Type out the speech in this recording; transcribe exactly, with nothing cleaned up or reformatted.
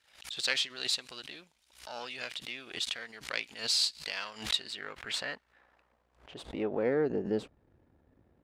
So it's actually really simple to do. All you have to do is turn your brightness down to zero percent. Just be aware that this